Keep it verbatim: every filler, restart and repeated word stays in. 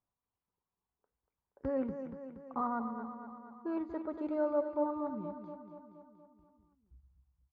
Эльза, Анна, Эльза потеряла память.